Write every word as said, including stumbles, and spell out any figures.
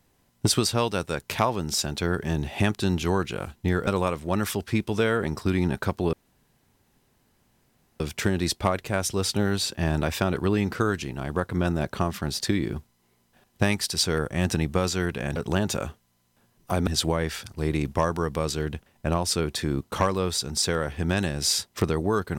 This was held at the Calvin Center in Hampton, Georgia. Near had a lot of wonderful people there, including a couple of of Trinity's podcast listeners, and I found it really encouraging. I recommend that conference to you. Thanks to Sir Anthony Buzzard and Atlanta. I met his wife, Lady Barbara Buzzard, and also to Carlos and Sarah Jimenez for their work in